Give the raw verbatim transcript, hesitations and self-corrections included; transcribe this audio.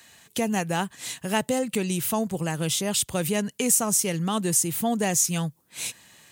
Canada rappelle que les fonds pour la recherche proviennent essentiellement de ses fondations.